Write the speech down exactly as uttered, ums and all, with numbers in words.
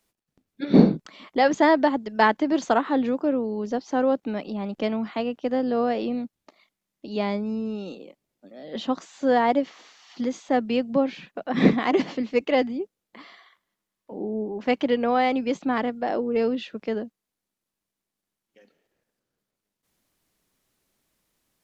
لا بس انا بعد- بعتبر صراحة الجوكر وزاب ثروت م- يعني كانوا حاجة كده اللي هو ايه، يعني شخص عارف لسه بيكبر عارف الفكرة دي، وفاكر ان هو يعني بيسمع راب بقى وروش وكده.